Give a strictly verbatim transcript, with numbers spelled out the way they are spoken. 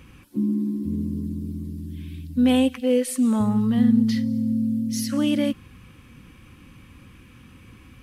Make this moment sweet again.